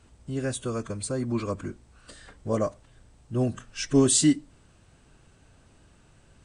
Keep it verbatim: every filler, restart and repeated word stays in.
il restera comme ça, il ne bougera plus. Voilà. Donc, je peux aussi